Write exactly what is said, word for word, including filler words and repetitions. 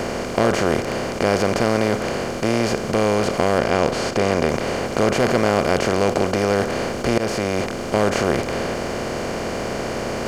archery. Guys, I'm telling you, these bows are outstanding. Go check them out at your local dealer, P S E Archery.